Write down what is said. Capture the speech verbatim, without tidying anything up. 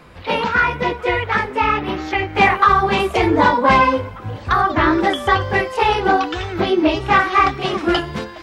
They hide the dirt on Daddy's shirt, they're always in the way. Around the supper table, we make a happy group.